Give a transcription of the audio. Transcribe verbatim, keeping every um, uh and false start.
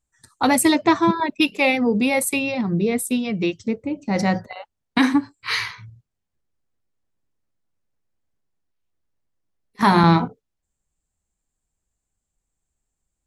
अब ऐसा लगता है हाँ ठीक है, वो भी ऐसे ही है, हम भी ऐसे ही है, देख लेते हैं क्या जाता है। हाँ